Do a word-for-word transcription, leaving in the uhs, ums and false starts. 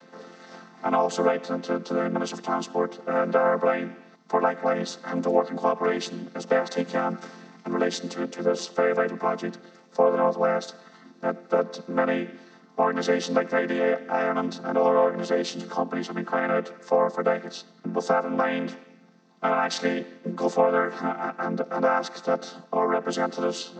and also right into to the Minister for Transport, uh, Darragh O'Brien, for likewise him to work in cooperation as best he can in relation to, to this very vital project for the North West. That, that many organisations like I D A Ireland and other organisations and companies have been crying out for for decades. With that in mind, I actually go further and, and ask that our representatives